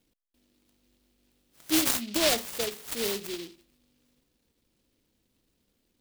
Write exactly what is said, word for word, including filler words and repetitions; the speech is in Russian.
Пиздос соседей.